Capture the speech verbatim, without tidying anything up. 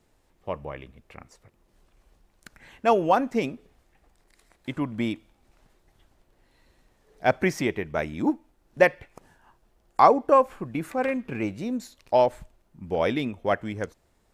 for boiling heat transfer. Now, one thing it would be appreciated by you that out of different regimes of boiling what we have